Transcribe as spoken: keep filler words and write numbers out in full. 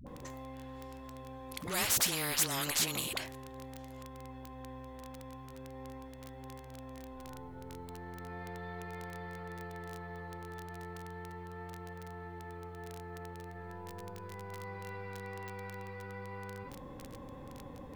Rest here as long as you need.